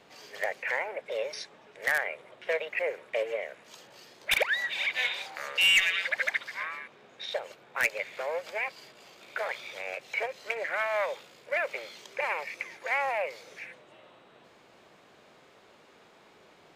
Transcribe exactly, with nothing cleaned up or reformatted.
The time is nine thirty-two a m So, are you sold yet? Go ahead, take me home. We'll be best friends.